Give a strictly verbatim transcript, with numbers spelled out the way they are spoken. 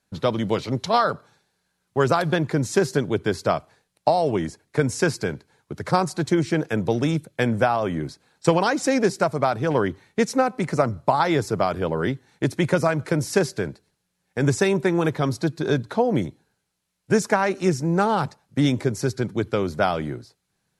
W. Bush and TARP. Whereas I've been consistent with this stuff, always consistent with the Constitution and belief and values. So when I say this stuff about Hillary, it's not because I'm biased about Hillary. It's because I'm consistent. And the same thing when it comes to uh, Comey. This guy is not being consistent with those values.